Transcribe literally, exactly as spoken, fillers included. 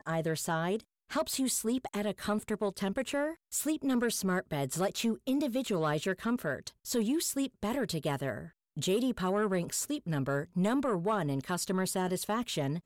either side? Helps you sleep at a comfortable temperature? Sleep Number smart beds let you individualize your comfort, so you sleep better together. J D Power ranks Sleep Number number one in customer satisfaction